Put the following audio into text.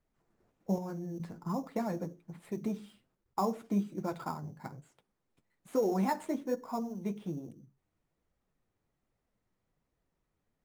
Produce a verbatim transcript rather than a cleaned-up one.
und auch ja, über, für dich, auf dich übertragen kannst. So, herzlich willkommen, Vicky.